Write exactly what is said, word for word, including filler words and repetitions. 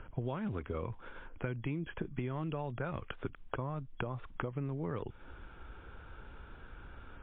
a while ago thou deemedst it beyond all doubt that God doth govern the world.